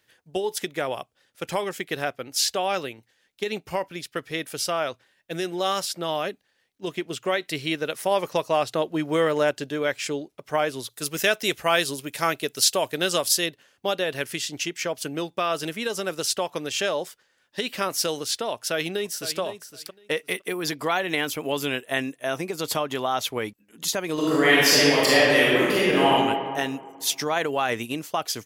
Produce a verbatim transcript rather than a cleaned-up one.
Boards could go up. Photography could happen. Styling. Getting properties prepared for sale. And then last night, look, it was great to hear that at five o'clock last night we were allowed to do actual appraisals, because without the appraisals we can't get the stock. And as I've said, my dad had fish and chip shops and milk bars, and if he doesn't have the stock on the shelf, he can't sell the stock, so he needs the so stock. Needs the stock. It, it, it was a great announcement, wasn't it? And I think, as I told you last week, just having a look around and seeing what's out there, we're keeping an eye on it. And straight away, the influx of